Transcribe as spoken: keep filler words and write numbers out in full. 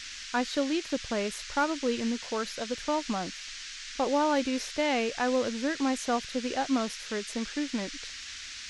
I shall leave the place probably in the course of the twelvemonth, but while I do stay, I will exert myself to the utmost for its improvement.